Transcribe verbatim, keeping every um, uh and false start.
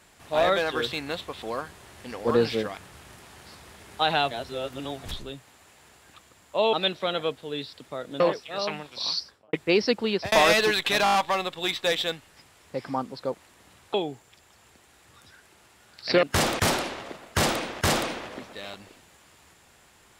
I haven't ever seen this before. An orange truck. I have as a the normal actually. Oh, I'm in front of a police department. Oh, well, someone like basically as far Hey, as there's a kid out front of the police station. Hey, come on, let's go. Oh. So he's dead.